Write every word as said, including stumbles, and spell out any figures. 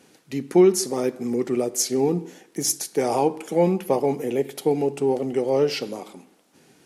Die Pulsweitenmodulation ist der Hauptgrund, warum Elektromotoren Geräusche machen.